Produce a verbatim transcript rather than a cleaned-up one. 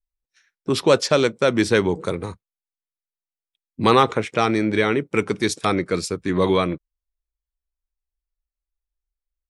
तो उसको अच्छा लगता है विषय भोग करना। मना खष्टान इंद्रियाणी प्रकृति स्थान कर सती भगवान